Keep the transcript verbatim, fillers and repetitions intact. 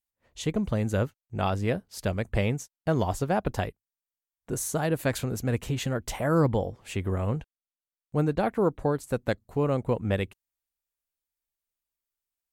She complains of nausea, stomach pains, and loss of appetite. The side effects from this medication are terrible, she groaned. When the doctor reports that the quote-unquote medication